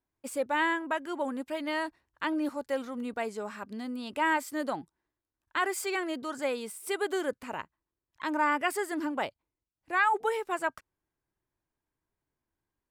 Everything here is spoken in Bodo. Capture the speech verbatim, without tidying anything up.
बेसेबांबा गोबावनिफ्रायनो आंनि हटेल रुमनि बायजोआव हाबनो नेगासिनो दं, आरो सिगांनि दर्जाया इसेबो दोरोदथारा! आं रागासो जोंहांबाय, रावबो हेफाजाब